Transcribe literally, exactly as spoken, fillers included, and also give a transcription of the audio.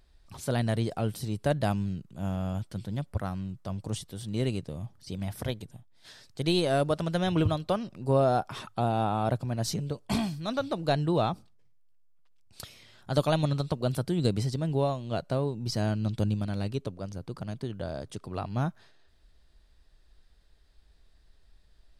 selain dari alur cerita dan uh, tentunya peran Tom Cruise itu sendiri gitu, si Maverick gitu. Jadi uh, buat teman-teman yang belum nonton, gue uh, rekomendasi untuk nonton Top Gun dua. Atau kalian mau nonton Top Gun satu juga bisa, cuman gue nggak tahu bisa nonton di mana lagi Top Gun satu karena itu udah cukup lama.